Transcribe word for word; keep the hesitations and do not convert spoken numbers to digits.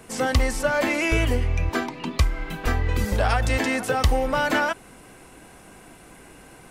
sandisalile ndati tidzakumana